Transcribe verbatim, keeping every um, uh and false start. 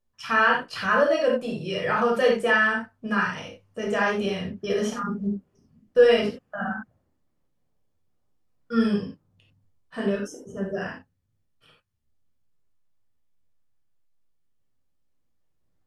茶茶的那个底，然后再加奶，再加一点别的香精。对，是的，嗯，很流行现在。